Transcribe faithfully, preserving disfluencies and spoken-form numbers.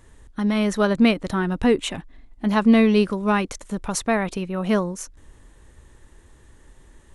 I may as well admit that I am a poacher, and have no legal right to the prosperity of your hills."